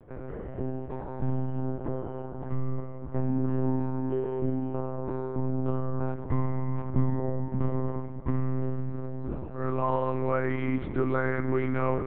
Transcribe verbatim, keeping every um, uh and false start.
Long ways to land we know.